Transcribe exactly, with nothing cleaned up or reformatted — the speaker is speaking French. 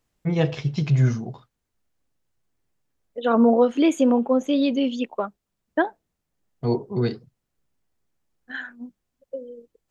Première critique du jour. Genre, mon reflet, c'est mon conseiller de vie, quoi. Hein. Oh, oui.